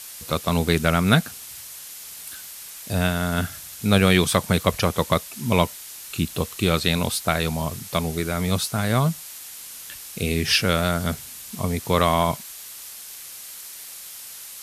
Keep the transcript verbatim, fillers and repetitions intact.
a tanúvédelemnek. Nagyon jó szakmai kapcsolatokat alakított ki az én osztályom a tanúvédelmi osztállyal, és amikor a